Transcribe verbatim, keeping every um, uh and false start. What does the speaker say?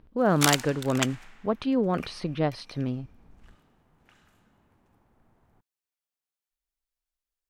Well, my good woman, what do you want to suggest to me?